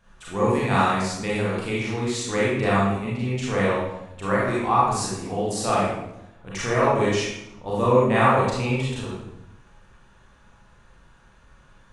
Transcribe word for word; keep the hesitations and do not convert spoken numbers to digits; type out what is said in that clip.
Roving eyes may have occasionally strayed down the Indian Trail directly opposite the old site, a trail which, although now attained to